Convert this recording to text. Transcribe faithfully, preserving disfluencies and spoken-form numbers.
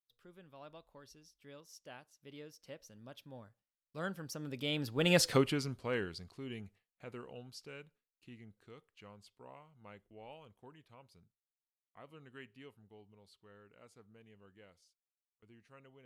proven volleyball courses, drills, stats, videos, tips, and much more. Learn from some of the game's winningest coaches and players, including Heather Olmstead, Keegan Cook, John Spraw, Mike Wall, and Courtney Thompson. I've learned a great deal from Gold Medal Squared, as have many of our guests. Whether you're trying to win